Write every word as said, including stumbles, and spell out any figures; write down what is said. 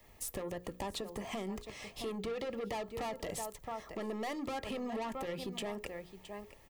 Still at the touch of the hand, he endured it without protest. When the men brought him water, he drank